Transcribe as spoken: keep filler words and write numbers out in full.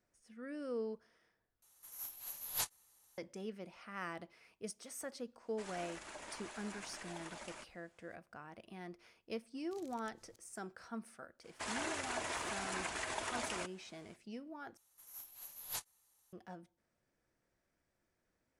through that David had is just such a cool way to understand the character of God. And if you want some comfort, if you want some consolation, if you want of